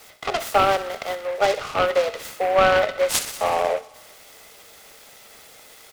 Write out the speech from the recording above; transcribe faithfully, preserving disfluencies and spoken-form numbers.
kind of fun and lighthearted for this fall.